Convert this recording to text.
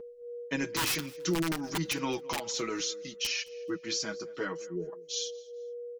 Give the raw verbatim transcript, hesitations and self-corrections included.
In addition, two regional councillors each represent a pair of wards.